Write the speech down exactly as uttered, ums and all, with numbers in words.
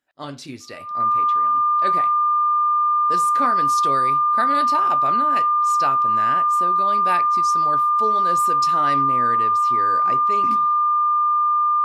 on Tuesday on Patreon. Okay. This is Carmen's story. Carmen on top. I'm not stopping that. So going back to some more fullness of time narratives here, I think